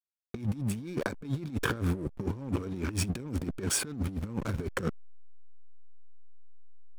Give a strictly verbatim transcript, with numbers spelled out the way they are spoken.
est dédié à payer les travaux pour rendre les résidences des personnes vivant avec un